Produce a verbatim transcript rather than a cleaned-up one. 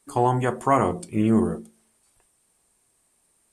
Columbia product in Europe.